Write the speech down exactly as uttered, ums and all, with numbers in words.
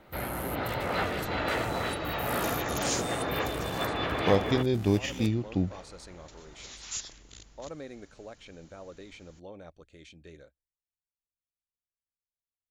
Папины дочки YouTube. Automating the collection and validation of loan application data.